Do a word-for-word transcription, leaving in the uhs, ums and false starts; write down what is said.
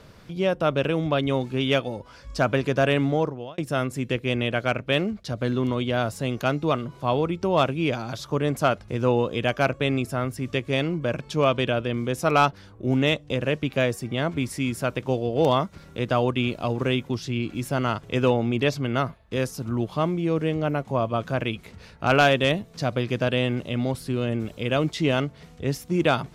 eta berreun baino gehiago. Txapelketaren morboa izan ziteken erakarpen, txapeldun ohia zen kantuan favorito argia askorentzat, edo erakarpen izan ziteken bertsoa bera den bezala une errepika ezina bizi izateko gogoa, eta hori aurre ikusi izana, edo miresmena, ez Lujanbioren ganakoa bakarrik. Hala ere, txapelketaren emozioen erauntzian ez dira